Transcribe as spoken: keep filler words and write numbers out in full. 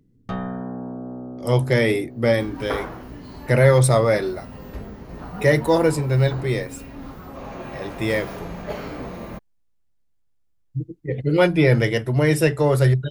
Ok, vente. Creo saberla. ¿Qué corre sin tener pies? El tiempo. Tú no entiendes que tú me dices cosas. Yo